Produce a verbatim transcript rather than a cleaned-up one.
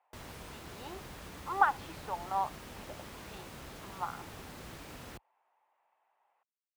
Sì, ma ci sono diversi ma.